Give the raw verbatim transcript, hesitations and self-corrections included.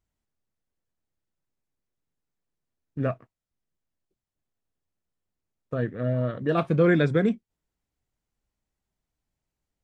لا. طيب آه بيلعب في الدوري الاسباني؟